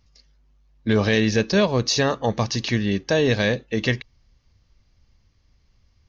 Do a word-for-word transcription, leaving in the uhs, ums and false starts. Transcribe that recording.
Le réalisateur retient en particulier Tahereh et quelques